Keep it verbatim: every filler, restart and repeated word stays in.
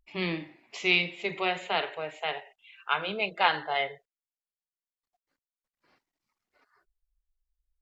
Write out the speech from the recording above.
Hmm, sí, sí, puede ser, puede ser. A mí me encanta él.